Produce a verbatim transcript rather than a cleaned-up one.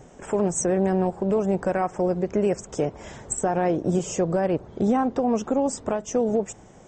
Фурна современного художника Рафаэля Бетлевски «Сарай еще горит». Ян Томаш Гросс прочел в общем